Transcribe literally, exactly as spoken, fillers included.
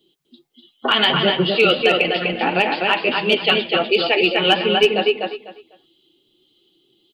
En execució d'aquests encàrrecs, aquests mitjans propis seguiran les indicacions